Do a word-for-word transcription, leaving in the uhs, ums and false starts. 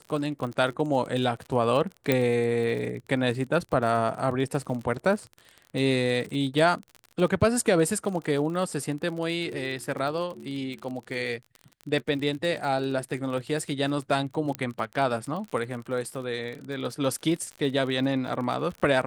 con encontrar como el actuador que, que necesitas para abrir estas compuertas. Eh, y ya, lo que pasa es que a veces como que uno se siente muy eh, cerrado y como que dependiente a las tecnologías que ya nos dan como que empacadas, ¿no? Por ejemplo, esto de, de los, los kits que ya vienen armados, pre